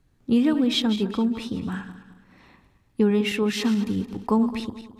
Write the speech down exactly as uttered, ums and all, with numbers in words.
你认为上帝公平吗？有人说上帝不公平，